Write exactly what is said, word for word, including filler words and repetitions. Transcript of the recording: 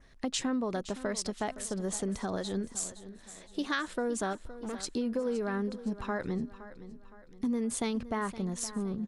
I trembled at the first effects of this intelligence. He half rose up, looked eagerly around the apartment, and then sank back in a swoon.